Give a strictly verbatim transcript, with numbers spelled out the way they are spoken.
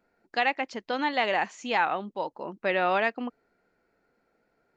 Cara cachetona le agraciaba un poco, pero ahora como